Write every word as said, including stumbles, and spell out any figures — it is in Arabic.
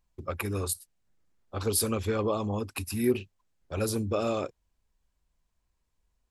يبقى كده يا اسطى، اخر سنه فيها بقى مواد كتير، فلازم بقى